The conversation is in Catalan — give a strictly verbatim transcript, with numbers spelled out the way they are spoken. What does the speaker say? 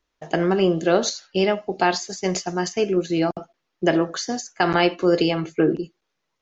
tan melindrós era ocupar-se sense massa il·lusió de luxes que mai podrien fruir.